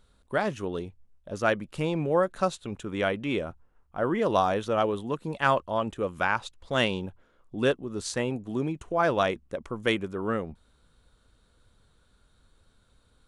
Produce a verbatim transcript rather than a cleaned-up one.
Gradually, as I became more accustomed to the idea, I realized that I was looking out onto a vast plain, lit with the same gloomy twilight that pervaded the room.